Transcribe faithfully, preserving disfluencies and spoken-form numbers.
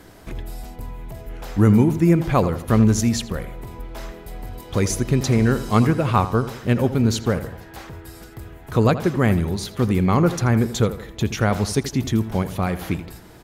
Remove the impeller from the Z-Spray. Place the container under the hopper and open the spreader. Collect the granules for the amount of time it took to travel sixty-two point five feet.